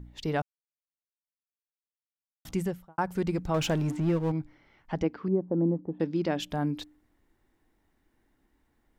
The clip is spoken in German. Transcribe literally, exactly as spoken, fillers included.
steht auf. Diese fragwürdige Pauschalisierung hat der queer-feministische Widerstand